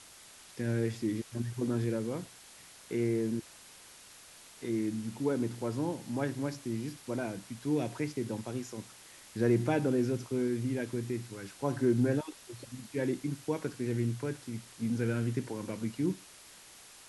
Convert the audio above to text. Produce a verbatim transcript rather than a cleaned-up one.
C'était, j'étais- J'étais en école d'ingé là-bas. Et, et du coup, ouais, mes trois ans, moi, moi c'était juste, voilà, plutôt, après, j'étais dans Paris Centre. J'allais pas dans les autres villes à côté, tu vois. Je crois que maintenant, je suis allé une fois parce que j'avais une pote qui, qui nous avait invités pour un barbecue.